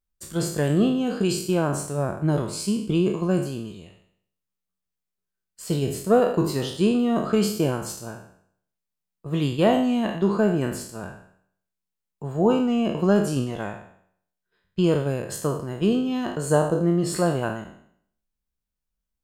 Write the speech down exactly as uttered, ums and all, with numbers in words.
Распространение христианства на Руси при Владимире. Средства к утверждению христианства. Влияние духовенства. Войны Владимира. Первое столкновение с западными славянами.